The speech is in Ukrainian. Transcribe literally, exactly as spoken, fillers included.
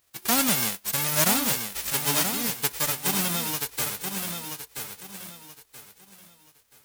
Камені – це мінерали, що володіють